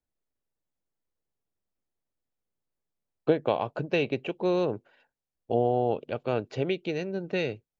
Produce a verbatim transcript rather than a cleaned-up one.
그러니까, 아, 근데 이게 조금, 어, 약간 재밌긴 했는데,